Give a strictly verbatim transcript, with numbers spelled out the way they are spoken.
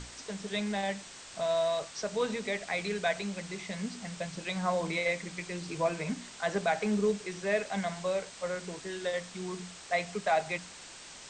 considering that uh, suppose you get ideal batting conditions, and considering how O D I cricket is evolving, as a batting group, is there a number or a total that you would like to target